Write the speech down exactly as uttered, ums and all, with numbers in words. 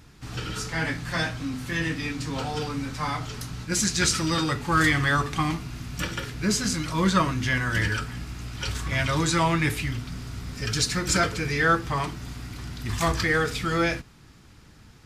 It's kind of cut and fitted into a hole in the top. This is just a little aquarium air pump. This is an ozone generator. And ozone, if you, it just hooks up to the air pump. You pump air through it.